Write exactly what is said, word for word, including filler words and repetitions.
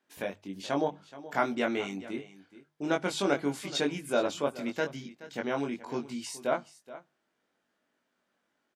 effetti, diciamo cambiamenti, una persona che ufficializza la sua attività di, chiamiamoli, codista,